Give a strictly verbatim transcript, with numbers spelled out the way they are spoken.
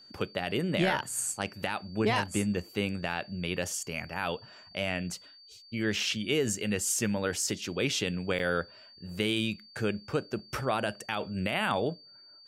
put that in there. Yes. Like that would yes. have been the thing that made us stand out. And here she is in a similar situation where they could put the product out now,